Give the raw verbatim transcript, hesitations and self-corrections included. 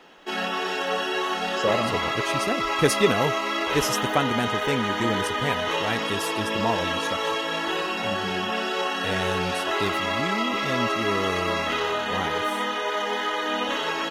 So I don't know. So what would she say? Because, you know, this is the fundamental thing you're doing as a parent, right? Is is the moral instruction. Mm-hmm. And if you and your wife